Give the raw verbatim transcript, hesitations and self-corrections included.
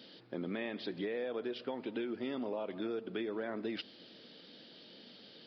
And the man said, yeah, but it's going to do him a lot of good to be around these